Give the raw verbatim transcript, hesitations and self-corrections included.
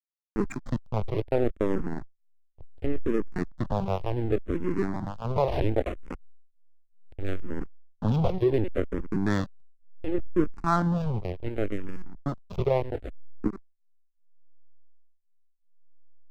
좋겠다. 그렇다는 때문에 테니스를 발표하거나 하는데 또 유명하나 한 건 아닌 것 같아. 그래서 너무 안 되니까 또 근데 테니스 하는 내 생각에는 필요한 것 같아.